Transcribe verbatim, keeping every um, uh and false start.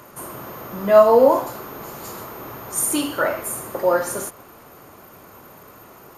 No secrets or suspicions.